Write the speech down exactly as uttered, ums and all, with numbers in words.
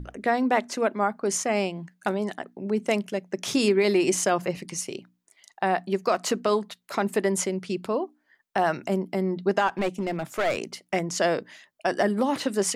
going back to what Mark was saying, I mean, we think like the key really is self-efficacy. Uh, you've got to build confidence in people um, and, and without making them afraid. And so a, a lot of the